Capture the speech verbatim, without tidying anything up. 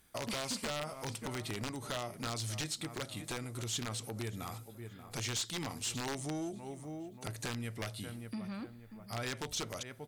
Otázka, odpověď je jednoduchá, nás vždycky platí ten, kdo si nás objedná. Takže s kým mám smlouvu, tak ten mě platí. A je potřeba